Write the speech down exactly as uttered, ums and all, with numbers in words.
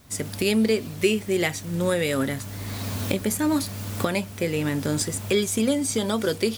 septiembre desde las nueve horas. Empezamos con este lema entonces: el silencio no protege,